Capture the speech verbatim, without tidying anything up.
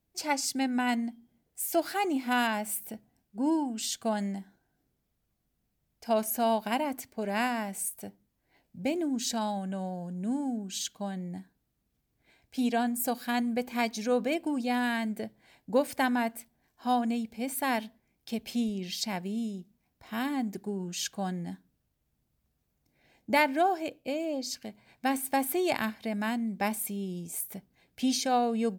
چشم من سخنی هست گوش کن. تا ساغرت پر است بنوشان و نوش کن. پیران سخن به تجربه گویند، گفتمت هان ای پسر که پیر شوی پند گوش کن. در راه عشق وسوسه اهرمن بسی است، پیش آی و